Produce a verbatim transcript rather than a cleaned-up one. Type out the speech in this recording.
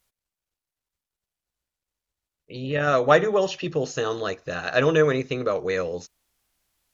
Yeah, why do Welsh people sound like that? I don't know anything about Wales.